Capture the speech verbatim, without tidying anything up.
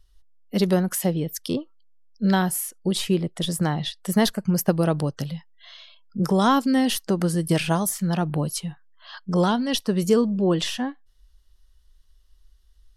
ребенок советский. Нас учили, ты же знаешь. Ты знаешь, как мы с тобой работали. Главное, чтобы задержался на работе. Главное, чтобы сделал больше,